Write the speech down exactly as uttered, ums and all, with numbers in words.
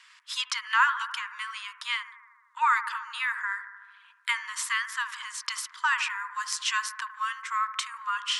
He did not look at Milly again, or come near her, and the sense of his displeasure was just the one drop too much.